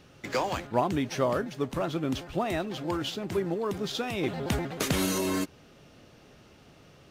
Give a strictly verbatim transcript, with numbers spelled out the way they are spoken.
Going. Romney charged the president's plans were simply more of the same.